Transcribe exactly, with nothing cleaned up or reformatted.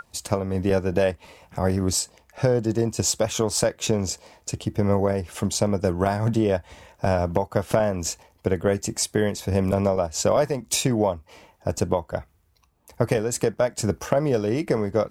was telling me the other day how he was herded into special sections to keep him away from some of the rowdier uh, Boca fans, but a great experience for him nonetheless. So I think two one uh, to Boca. Okay, let's get back to the Premier League, and we've got